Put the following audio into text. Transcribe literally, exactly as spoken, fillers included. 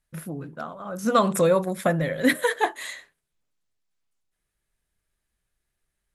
服，你知道吗？我就是那种左右不分的人。